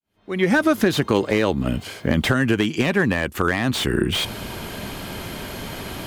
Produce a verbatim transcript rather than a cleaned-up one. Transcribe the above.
When you have a physical ailment and turn to the internet for answers,